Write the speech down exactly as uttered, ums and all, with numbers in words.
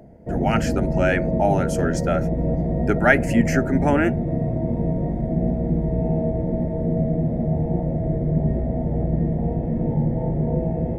or watch them play, all that sort of stuff. The Bright Future component,